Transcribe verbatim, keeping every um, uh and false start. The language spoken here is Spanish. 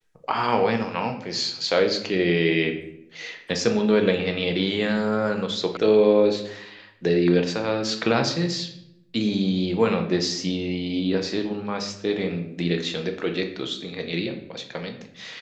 Ah, bueno, no, pues sabes que en este mundo de la ingeniería nos toca todos de diversas clases y bueno, decidí hacer un máster en dirección de proyectos de ingeniería, básicamente.